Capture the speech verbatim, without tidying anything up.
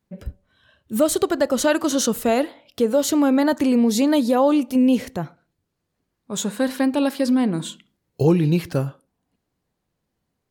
Δώσε το πεντακόσια στο σοφέρ και δώσε μου εμένα τη λιμουζίνα για όλη τη νύχτα. Ο σοφέρ φαίνεται αλαφιασμένος. Όλη νύχτα?